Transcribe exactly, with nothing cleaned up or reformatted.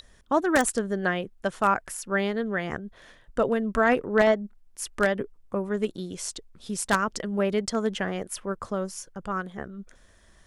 All the rest of the night the fox ran and ran, but when bright red spread over the east, he stopped and waited till the giants were close upon him.